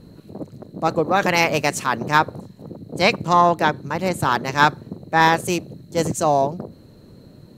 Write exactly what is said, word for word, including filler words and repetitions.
ปรากฏว่าคะแนนเอกฉันท์ครับแจ็คพอลกับไมค์ไทสันนะครับแปดสิบ เจ็ดสิบสอง